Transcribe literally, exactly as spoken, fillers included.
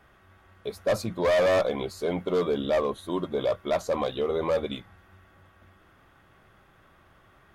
Está situada en el centro del lado sur de la Plaza Mayor de Madrid.